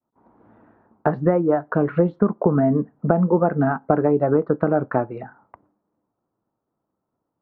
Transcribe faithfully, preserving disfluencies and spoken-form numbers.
Es deia que els reis d'Orcomen van governar per gairebé tota l'Arcàdia.